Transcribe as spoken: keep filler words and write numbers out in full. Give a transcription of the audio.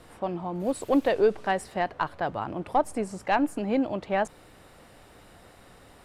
von Hormuz und der Ölpreis fährt Achterbahn. Und trotz dieses ganzen Hin und Hers